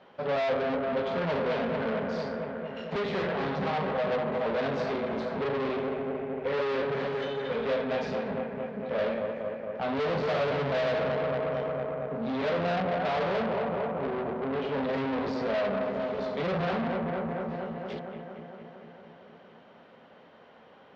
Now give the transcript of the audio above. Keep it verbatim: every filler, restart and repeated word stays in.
Maternal grandparents, pictured on top of a landscape that's clearly arid, but yet Mexican. Okay? On the other side, we have Guillermo Cabo, whose original name was, um, was Wilhelm.